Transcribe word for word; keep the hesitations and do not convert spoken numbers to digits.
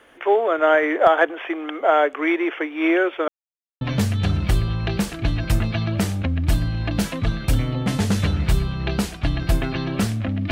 And I, I hadn't seen uh, Greedy for years. And